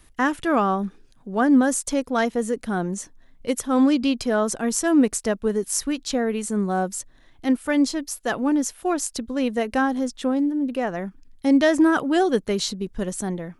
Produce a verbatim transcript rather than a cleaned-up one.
After all, one must take life as it comes. Its homely details are so mixed up with its sweet charities and loves and friendships that one is forced to believe that God has joined them together and does not will that they should be put asunder.